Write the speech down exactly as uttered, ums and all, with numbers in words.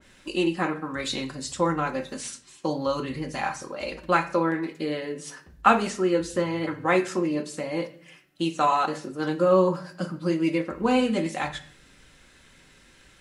any kind of promotion because Toranaga just floated his ass away. Blackthorn is obviously upset, rightfully upset. He thought this was gonna go a completely different way than it's actually